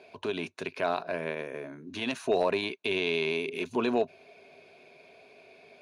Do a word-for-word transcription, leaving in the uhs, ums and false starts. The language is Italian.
moto elettrica, ehm, viene fuori e e volevo